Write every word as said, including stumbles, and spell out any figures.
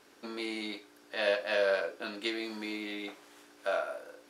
me uh, uh, and giving me uh,